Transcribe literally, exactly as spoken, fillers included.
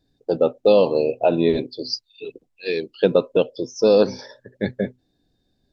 Predator et Alien, tout, et Predator tout seul.